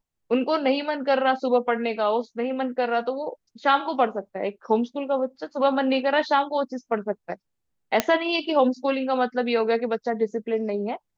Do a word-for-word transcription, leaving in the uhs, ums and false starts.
उनको नहीं मन कर रहा सुबह पढ़ने का, उस नहीं मन कर रहा तो वो शाम को पढ़ सकता है। एक होम स्कूल का बच्चा सुबह मन नहीं कर रहा, शाम को वो चीज पढ़ सकता है। ऐसा नहीं है कि होम स्कूलिंग का मतलब ये हो गया कि बच्चा डिसिप्लिन नहीं है।